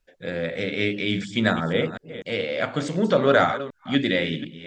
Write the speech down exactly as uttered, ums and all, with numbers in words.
eh, e, e- e il finale. E a questo punto allora io direi